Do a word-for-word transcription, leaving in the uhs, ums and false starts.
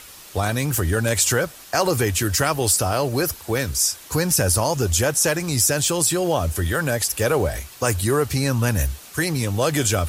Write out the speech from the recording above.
Planning for your next trip? Elevate your travel style with Quince. Quince has all the jet-setting essentials you'll want for your next getaway, like European linen, premium luggage options,